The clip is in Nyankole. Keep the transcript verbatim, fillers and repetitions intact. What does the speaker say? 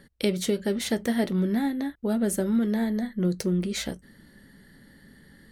Ebicweka bishatu ahari munaana waabazamu munaana nootunga ishatu.